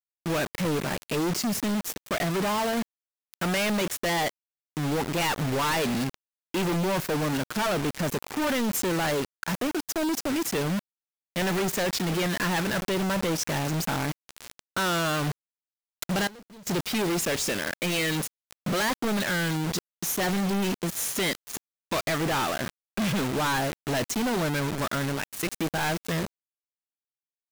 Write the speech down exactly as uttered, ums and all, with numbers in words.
what, paid like eighty-two cents for every dollar. A man makes that gap widen even more for women of color, because according to, like, I think it's twenty twenty-two, in the research, and again, I haven't updated my dates, guys, I'm sorry, um, but I looked into the Pew Research Center, and black women earned seventy cents for every dollar, while Latino women were earning like sixty-five cents.